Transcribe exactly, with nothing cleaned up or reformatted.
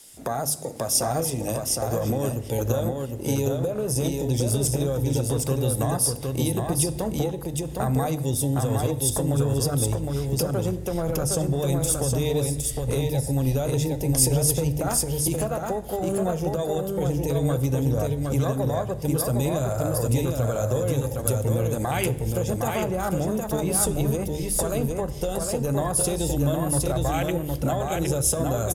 Páscoa, passagem, né, passagem, do amor, do perdão, amor, do perdão, e o belo exemplo de Jesus que deu a vida por todos nós, e ele pediu tão pouco, amai-vos uns aos outros como eu vos amei. Então, para a gente ter uma relação boa entre os poderes, entre a comunidade, a gente tem que se respeitar, e cada pouco um ajudar o outro para a gente ter uma vida melhor. E logo, logo, temos também o Dia do Trabalhador, dia primeiro de maio, para a gente avaliar muito isso e ver qual é a importância de nós, seres humanos, no trabalho, na organização da